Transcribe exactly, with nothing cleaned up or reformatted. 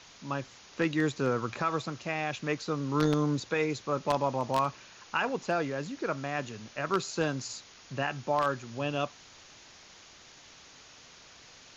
my figures to recover some cash, make some room, space, but blah, blah, blah, blah. I will tell you, as you can imagine, ever since that barge went up